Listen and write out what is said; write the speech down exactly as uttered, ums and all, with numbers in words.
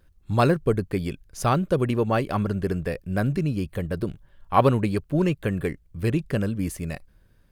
மலர்ப் படுக்கையில் சாந்த வடிவமாய் அமர்ந்திருந்த நந்தினியைக் கண்டதும் அவனுடைய பூனைக் கண்கள் வெறிக்கனல் வீசின.